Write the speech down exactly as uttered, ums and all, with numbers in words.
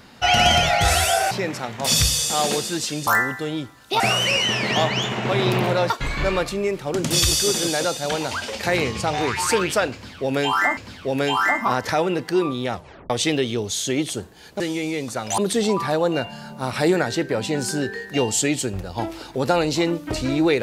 现场哈啊，我是行长吴敦义。好，欢迎回到。那么今天讨论题是歌神来到台湾呢，开演唱会，盛赞我们我们啊台湾的歌迷啊表现的有水准。政院院长，那么最近台湾呢啊还有哪些表现是有水准的哈？我当然先提一位了。